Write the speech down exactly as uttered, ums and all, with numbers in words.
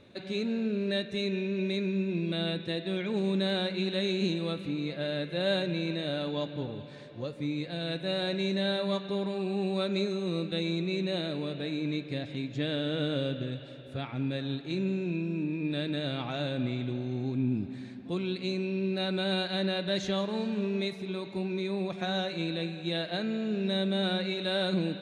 أكنة مما تدعونا إليه وفي آذاننا وقر وفي آذاننا وقر ومن بيننا وبينك حجاب فاعمل إننا عاملون قل إنما أنا بشر مثلكم يوحى إلي أنما إلهكم